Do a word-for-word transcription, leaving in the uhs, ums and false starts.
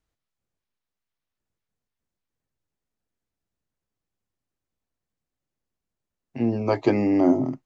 مم، لكن